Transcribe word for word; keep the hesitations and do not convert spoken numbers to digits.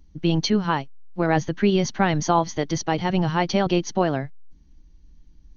being too high, whereas the Prius Prime solves that despite having a high tailgate spoiler.